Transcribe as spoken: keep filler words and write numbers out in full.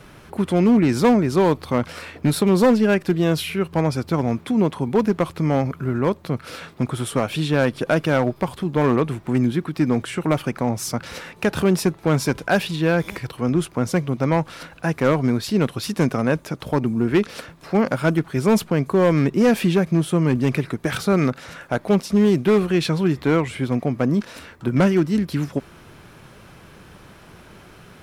Écoutons-nous les uns les autres. Nous sommes en direct bien sûr pendant cette heure dans tout notre beau département, le Lot. Donc que ce soit à Figeac, à Cahors ou partout dans le Lot, vous pouvez nous écouter donc sur la fréquence quatre-vingt-dix-sept virgule sept à Figeac, quatre-vingt-douze virgule cinq notamment à Cahors, mais aussi notre site internet w w w point radio présence point com. Et à Figeac, nous sommes bien quelques personnes à continuer d'œuvrer, chers auditeurs. Je suis en compagnie de Marie-Odile qui vous propose